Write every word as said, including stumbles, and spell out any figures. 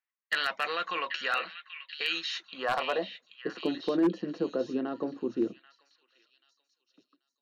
En la parla col·loquial, eix i arbre es confonen sense ocasionar confusió.